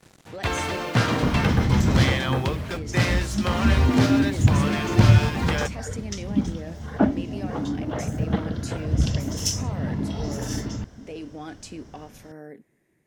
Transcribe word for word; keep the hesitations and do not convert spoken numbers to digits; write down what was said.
When I woke up this morning, could have sworn it was just testing a new idea, maybe online, right? They want to spread cards, or they want to offer